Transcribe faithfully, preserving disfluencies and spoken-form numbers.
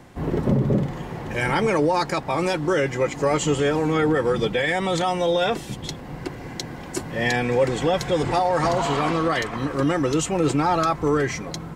And I'm going to walk up on that bridge which crosses the Illinois River. The dam is on the left, and what is left of the powerhouse is on the right. Remember, this one is not operational.